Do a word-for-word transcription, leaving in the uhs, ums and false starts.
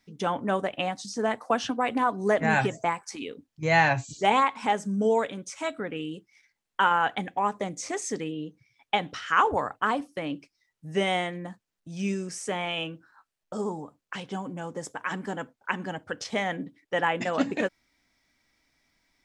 I don't know the answer to that question right now. Let yes. me get back to you. Yes. That has more integrity uh, and authenticity and power, I think, than you saying, oh, I don't know this, but I'm going to, I'm going to pretend that I know it, because